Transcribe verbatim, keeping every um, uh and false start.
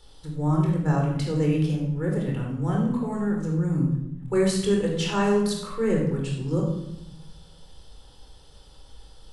wandered about until they became riveted on one corner of the room, where stood a child's crib which looked